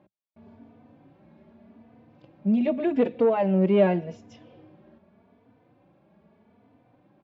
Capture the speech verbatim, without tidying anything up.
Не люблю виртуальную реальность.